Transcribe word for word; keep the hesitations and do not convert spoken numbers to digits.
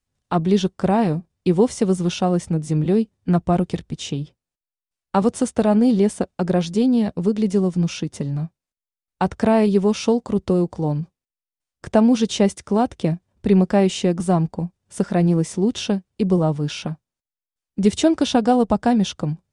а ближе к краю и вовсе возвышалась над землей на пару кирпичей. А вот со стороны леса ограждение выглядело внушительно. От края его шел крутой уклон. К тому же часть кладки, примыкающая к замку, сохранилась лучше и была выше. Девчонка шагала по камешкам,